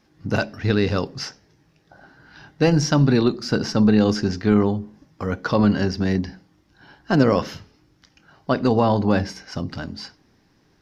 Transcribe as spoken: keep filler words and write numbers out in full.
That really helps. Then somebody looks at somebody else's girl, or a comment is made, and they're off. Like the Wild West sometimes.